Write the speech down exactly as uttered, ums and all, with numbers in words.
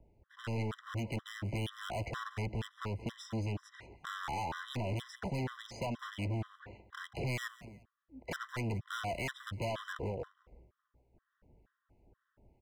he can be a capable of using, uh, you know, he's clearly somebody who can kind of uh, answer that or